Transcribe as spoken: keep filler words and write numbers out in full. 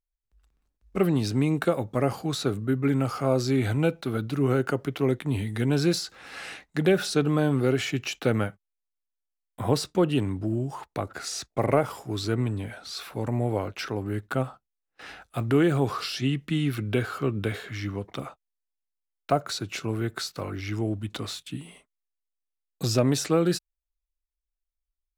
První zmínka o prachu se v Bibli nachází hned ve druhé kapitole knihy Genesis, kde v sedmém verši čteme: Hospodin Bůh pak z prachu země sformoval člověka a do jeho chřípí vdechl dech života. Tak se člověk stal živou bytostí. Zamysleli